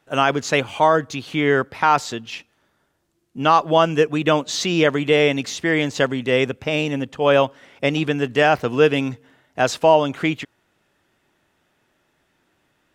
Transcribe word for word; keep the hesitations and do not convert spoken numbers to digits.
and I would say hard to hear passage, not one that we don't see every day and experience every day, the pain and the toil and even the death of living as fallen creatures.